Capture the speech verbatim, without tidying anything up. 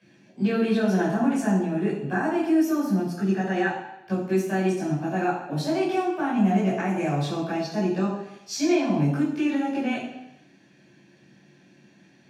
料理上手なタモリさんによるバーベキューソースの作り方や、トップスタイリストの方がおしゃれキャンパーになれるアイデアを紹介したりと、紙面をめくっているだけで